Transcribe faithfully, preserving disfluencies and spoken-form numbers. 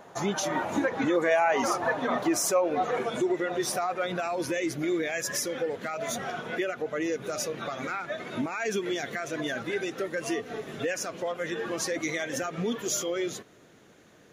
vinte mil reais que são do governo do estado, ainda há os dez mil reais que são colocados pela Companhia de Habitação do Paraná, mais o Minha Casa Minha Vida. Então, quer dizer, dessa forma a gente consegue realizar muitos sonhos.